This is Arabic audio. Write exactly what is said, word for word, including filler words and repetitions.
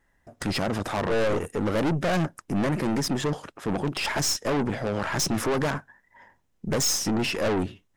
مش عارف اتحرك. آه الغريب بقى ان انا كان جسمي سخن، فما كنتش حاسس قوي بالحوار، حاسس ان في وجع بس مش قوي.